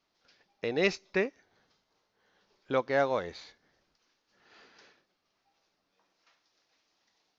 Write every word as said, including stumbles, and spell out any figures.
En este lo que hago es